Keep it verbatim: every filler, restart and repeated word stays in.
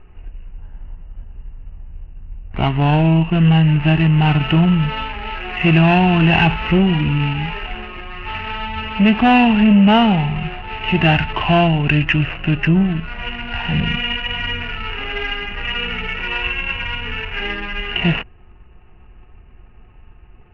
رواق منظر مردم هلال ابرویی، نگاه ما که در کار جستجو هنوز.